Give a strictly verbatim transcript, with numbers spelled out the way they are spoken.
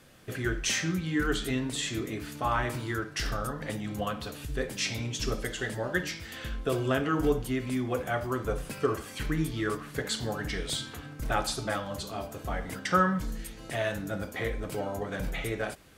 If you're two years into a five-year term and you want to fit change to a fixed rate mortgage, the lender will give you whatever the their three-year fixed mortgage is. That's the balance of the five-year term, and then the, pay, the borrower will then pay that